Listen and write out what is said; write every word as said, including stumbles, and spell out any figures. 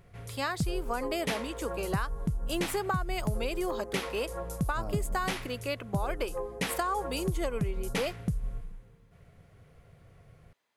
છ્યાસી one day રમી ચૂકેલા ઇન્ઝમામે ઉમેર્યું હતું કે પાકિસ્તાન ક્રિકેટ બોર્ડે સાવ બિનજરૂરી રીતે